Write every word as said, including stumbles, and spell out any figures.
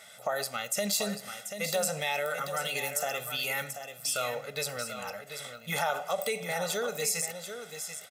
requires my attention. my attention. It doesn't matter. It I'm running matter. it inside of V M, so it doesn't really so matter. Doesn't really you matter. have Update Manager. Update this is. Manager. This is